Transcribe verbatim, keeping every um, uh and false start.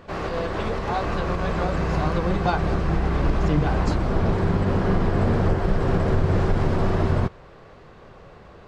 A few accelerometers on the way back. See that.